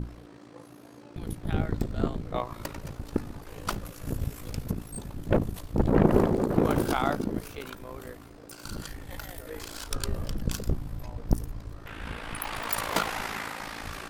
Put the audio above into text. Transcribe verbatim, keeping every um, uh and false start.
How much power to the bell? Oh. Too much power from a shitty motor.